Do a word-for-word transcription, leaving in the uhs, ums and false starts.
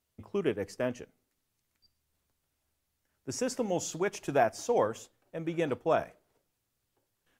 included extension. The system will switch to that source and begin to play.